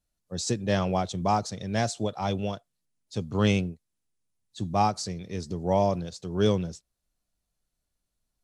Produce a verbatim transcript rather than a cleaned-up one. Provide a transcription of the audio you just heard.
or sitting down watching boxing. And that's what I want to bring to boxing, is the rawness, the realness.